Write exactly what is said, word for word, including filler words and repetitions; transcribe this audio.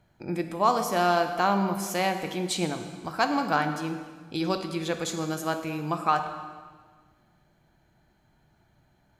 Відбувалося там все таким чином. Махатма Ганді, і його тоді вже почали назвати Махат,